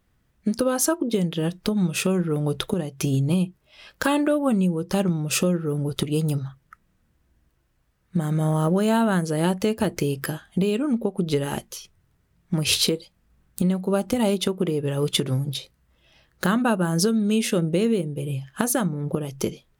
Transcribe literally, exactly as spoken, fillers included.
Nitubaasa kugyendera tuto omu mushororo ngu tukuratiine kandi obwo niiwe otari mu mushororo ngu turi enyuma. Maama waabwe yabanza yateekateeka reero nikwo kugira ati mwishikire nyine kubateraho ekyokureeberaho kirungi, gamba abanze omu maisho mbebembere haza munkuratire.